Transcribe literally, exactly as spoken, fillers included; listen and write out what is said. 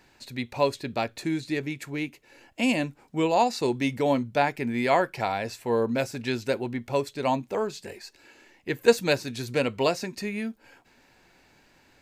to be posted by Tuesday of each week, and we'll also be going back into the archives for messages that will be posted on Thursdays. If this message has been a blessing to you,